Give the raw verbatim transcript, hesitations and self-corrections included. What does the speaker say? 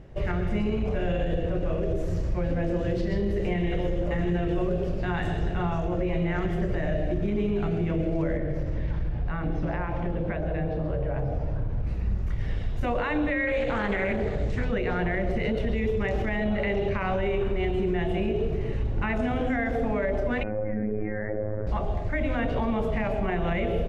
Counting the, the votes for the resolutions, and it will, and the votes uh, uh, will be announced at the beginning of the awards, um, so after the presidential address. So I'm very honored, truly honored, to introduce my friend and colleague, Nancy Mezzi. I've known her for twenty-two years, pretty much almost half my life.